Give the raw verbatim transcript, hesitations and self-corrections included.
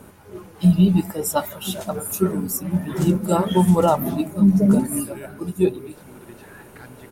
ibi bikazafasha abacuruzi b'ibiribwa bo muri Afurika kuganira ku buryo ibihano